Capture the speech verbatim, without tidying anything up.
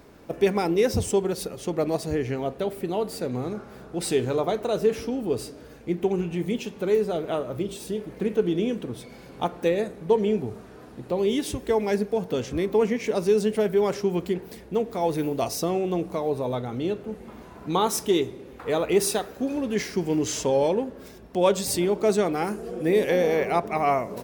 permaneça sobre a, sobre a nossa região até o final de semana, ou seja, ela vai trazer chuvas em torno de vinte e três a vinte e cinco, trinta milímetros até domingo. Então isso que é o mais importante, né? Então a gente, às vezes a gente vai ver uma chuva que não causa inundação, não causa alagamento, mas que ela, esse acúmulo de chuva no solo pode sim ocasionar, né, é, a, a,